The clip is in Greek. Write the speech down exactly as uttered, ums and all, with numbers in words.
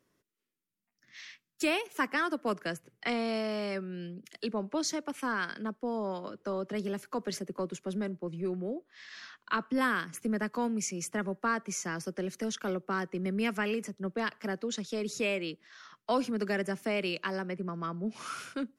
Και θα κάνω το podcast. Ε, λοιπόν, πώς έπαθα να πω το τραγελαφικό περιστατικό του σπασμένου ποδιού μου. Απλά στη μετακόμιση στραβοπάτησα στο τελευταίο σκαλοπάτι με μια βαλίτσα την οποία κρατούσα χέρι-χέρι, όχι με τον καρατζαφέρι, αλλά με τη μαμά μου.